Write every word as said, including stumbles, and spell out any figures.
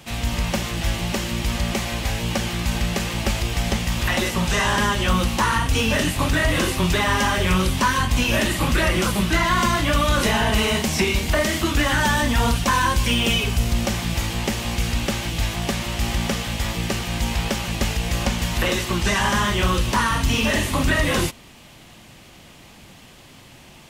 Feliz cumpleaños a ti. Feliz cumpleaños, feliz cumpleaños a ti. Feliz cumpleaños, cumpleaños de Alexi. Feliz cumpleaños a ti. Feliz cumpleaños a ti. Feliz cumpleaños.